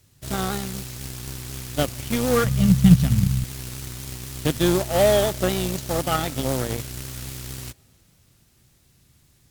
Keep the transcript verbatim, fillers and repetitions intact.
time, the pure intention to do all things for thy glory.